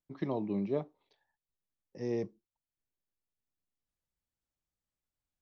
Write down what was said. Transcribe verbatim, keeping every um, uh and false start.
mümkün olduğunca e,